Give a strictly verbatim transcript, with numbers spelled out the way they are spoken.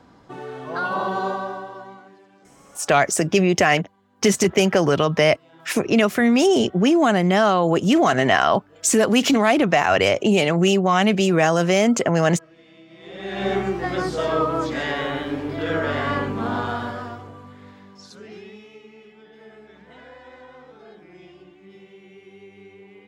Start. So give you time just to think a little bit. For, you know, for me, we want to know what you want to know so that we can write about it. You know, we want to be relevant and we want to.